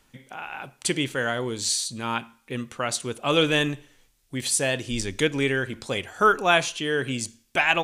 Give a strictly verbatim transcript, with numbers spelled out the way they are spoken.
Uh, to be fair, I was not impressed with, other than we've said he's a good leader. He played hurt last year. He's battled